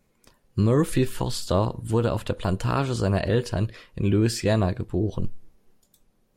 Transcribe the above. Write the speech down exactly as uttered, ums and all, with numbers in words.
Murphy Foster wurde auf der Plantage seiner Eltern in Louisiana geboren.